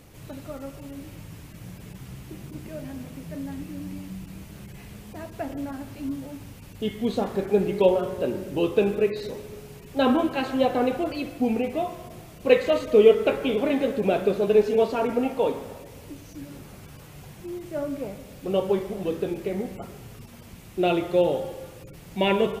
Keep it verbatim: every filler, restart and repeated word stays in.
perkara kuwi iki ora ngerti tenan iki. Sabarno atimu. Ibu saged ngendika ngaten, mboten priksa. Namun kasunyatanipun ibu menika priksa sedaya tekliwer ingkang dumados wonten ing Singasari menika. Iya nggih. Menapa ibu mboten kemutan nalika manut